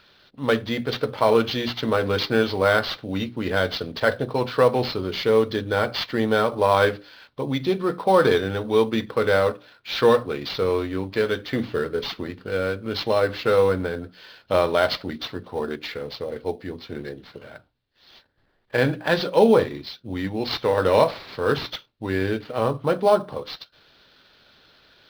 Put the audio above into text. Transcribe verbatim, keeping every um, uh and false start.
My deepest apologies to my listeners. Last week we had some technical trouble, so the show did not stream out live, but we did record it, and it will be put out shortly. So you'll get a twofer this week, uh, this live show, and then uh, last week's recorded show. So I hope you'll tune in for that. And as always, we will start off first with uh, my blog post.